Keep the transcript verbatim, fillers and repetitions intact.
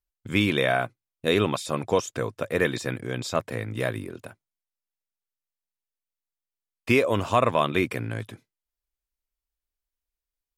Viileää ja ilmassa on kosteutta edellisen yön sateen jäljiltä. Tie on harvaan liikennöity.